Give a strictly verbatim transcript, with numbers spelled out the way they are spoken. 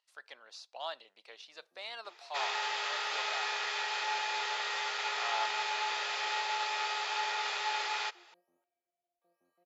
freaking responded because she's a fan of the pod. I feel bad. Um,